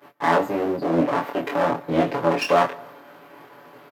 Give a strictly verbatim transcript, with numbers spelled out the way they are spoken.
Asien sowie Afrika lebt heute stark.